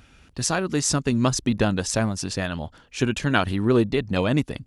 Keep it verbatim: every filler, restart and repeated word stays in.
Decidedly something must be done to silence this animal, should it turn out he really did know anything.